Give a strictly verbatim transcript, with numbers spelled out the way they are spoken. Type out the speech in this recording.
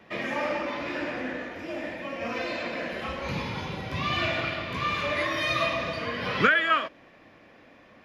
Layup.